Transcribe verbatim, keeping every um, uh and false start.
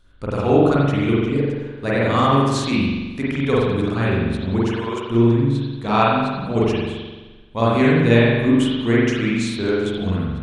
But the whole country looked yet like an arm of the sea, thickly dotted with islands on which rose buildings, gardens, and orchards, while here and there groups of great trees served as ornament.